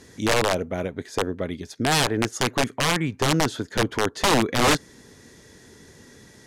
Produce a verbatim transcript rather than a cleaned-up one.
yelled at about it because everybody gets mad. And it's like, we've already done this with KOTOR two, and